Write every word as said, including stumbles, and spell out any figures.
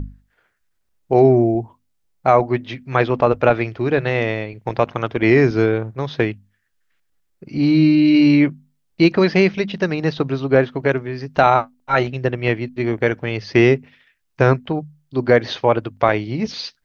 Ou algo de, mais voltado para aventura, né? Em contato com a natureza, não sei. E, e aí comecei a refletir também, né, sobre os lugares que eu quero visitar ainda na minha vida, que eu quero conhecer, tanto lugares fora do país,